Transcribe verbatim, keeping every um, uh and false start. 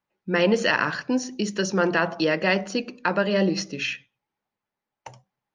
Meines Erachtens ist das Mandat ehrgeizig, aber realistisch.